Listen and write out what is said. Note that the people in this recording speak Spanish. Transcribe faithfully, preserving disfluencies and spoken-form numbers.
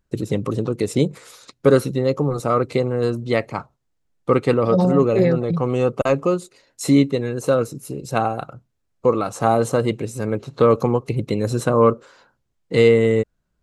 el cien por ciento que sí, pero sí tiene como un sabor que no es de acá. Porque los otros Ok, lugares en donde he ok. comido tacos, sí tienen esa, sí, o sea, por las salsas y precisamente todo como que sí tiene ese sabor